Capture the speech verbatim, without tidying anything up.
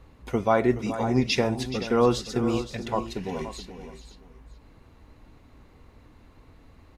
provided the only chance for girls to meet and talk to boys.